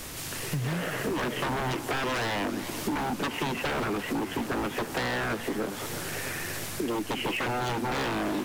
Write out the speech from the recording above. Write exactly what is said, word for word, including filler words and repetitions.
Empezamos a estar muy precisas, las dosificaciones más esperadas y los, la inquisición misma